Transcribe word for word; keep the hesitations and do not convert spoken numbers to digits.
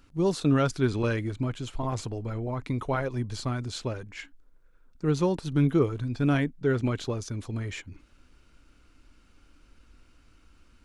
Wilson rested his leg as much as possible by walking quietly beside the sledge. The result has been good, and tonight there is much less inflammation.